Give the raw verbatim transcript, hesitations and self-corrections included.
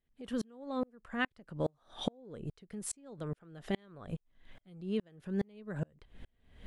It was no longer practicable wholly to conceal them from the family, and even from the neighborhood.